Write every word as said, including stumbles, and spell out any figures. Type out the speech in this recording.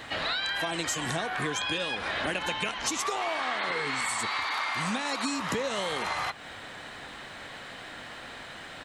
Finding some help. Here's Bill. Right up the gut. She scores! Maggie Bill.